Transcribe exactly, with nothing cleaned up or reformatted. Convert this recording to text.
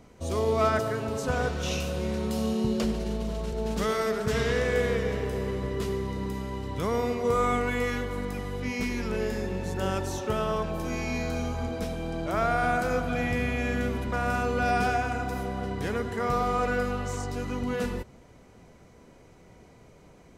So I can touch you, but hey, don't worry if the feeling's not strong for you. I have lived my life in accordance to the wind.